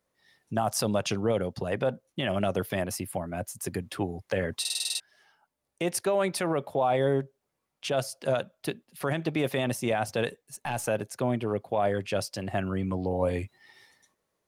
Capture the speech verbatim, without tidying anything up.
Not so much in RotoPlay, but, you know, in other fantasy formats, it's a good tool there. It's going to require just uh, to, for him to be a fantasy asset, asset, it's going to require Justin Henry, Malloy,